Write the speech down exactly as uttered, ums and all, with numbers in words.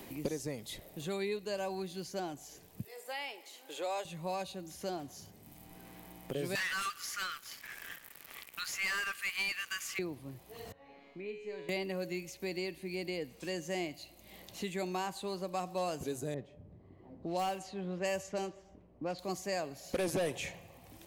Isso. Presente. Joilda Araújo dos Santos. Presente. Jorge Rocha dos Santos. Presente. Juvenal dos Santos. Luciana Ferreira da Silva. Mítia Eugênia Rodrigues Pereira Figueiredo. Presente. Cidiomar Souza Barbosa. Presente. Wallace José Santos Vasconcelos. Presente.